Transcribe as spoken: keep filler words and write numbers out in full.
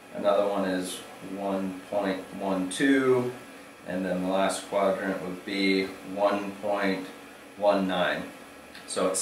Another one is one point one two, and then the last quadrant would be one point one nine. So it's